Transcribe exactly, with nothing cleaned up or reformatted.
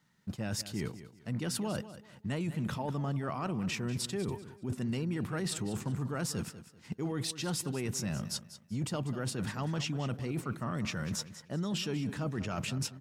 CastQ. And guess what? Now you can call them on your auto insurance too with the Name Your Price tool from Progressive. It works just the way it sounds. You tell Progressive how much you want to pay for car insurance, and they'll show you coverage options